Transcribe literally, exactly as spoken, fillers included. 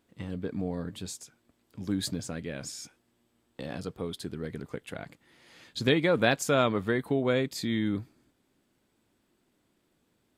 and a bit more just looseness, I guess, as opposed to the regular click track. So there you go. That's um, a very cool way to